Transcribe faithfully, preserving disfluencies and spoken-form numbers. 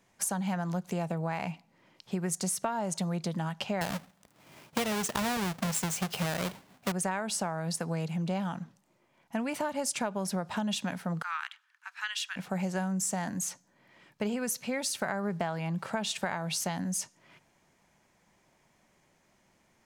on him and looked the other way. He was despised, and we did not care. Yet it was our weaknesses he carried. It was our sorrows that weighed him down. And we thought his troubles were a punishment from God, a punishment for his own sins. But he was pierced for our rebellion, crushed for our sins.